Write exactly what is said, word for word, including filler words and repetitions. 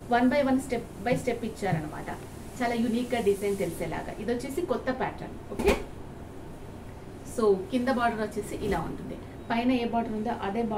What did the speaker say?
One by one step by step ఇచ్చారనమాట, చాలా యూనిక్గా డిజైన్ తెలిసేలాగా. ఇది వచ్చేసి కొత్త ప్యాటర్న్. ఓకే, సో కింద బార్డర్ వచ్చేసి ఇలా ఉంటుంది, పైన ఏ బార్డర్ ఉందో అదే బార్డర్